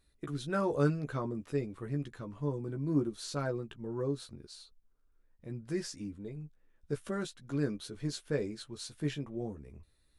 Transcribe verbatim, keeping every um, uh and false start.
It was no uncommon thing for him to come home in a mood of silent moroseness, and this evening the first glimpse of his face was sufficient warning.